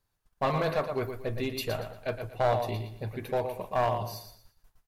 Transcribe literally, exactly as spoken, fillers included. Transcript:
I met up with Aditya at the party and we talked for hours.